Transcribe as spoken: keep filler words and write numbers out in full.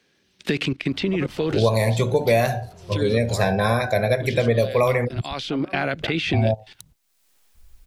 They can continue to focus uang yang cukup ya, mobilnya ke sana karena kan kita beda pulau nih. An awesome adaptation.